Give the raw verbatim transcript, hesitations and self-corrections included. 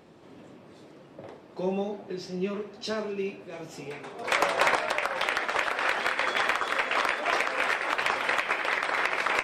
como el señor Charly García.